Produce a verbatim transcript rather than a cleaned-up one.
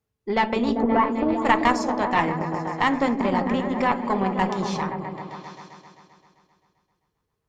La película fue un fracaso total, tanto entre la crítica como en taquilla.